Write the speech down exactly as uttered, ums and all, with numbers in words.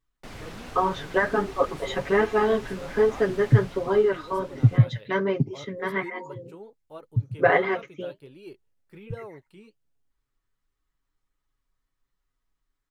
اه شكلها كان ف- شكلها فعلا في المسلسل ده كان صغير خالص، يعني है। شكلها ما يديش और انها उन يعني बच्चों और उनके बقالها माता पिता كتير. के लिए क्रीड़ाओं की